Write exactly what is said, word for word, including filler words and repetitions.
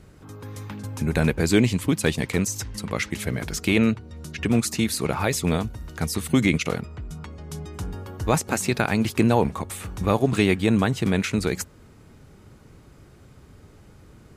Wenn du deine persönlichen Frühzeichen erkennst, zum Beispiel vermehrtes Gähnen, Stimmungstiefs oder Heißhunger, kannst du früh gegensteuern. Was passiert da eigentlich genau im Kopf? Warum reagieren manche Menschen so extrem?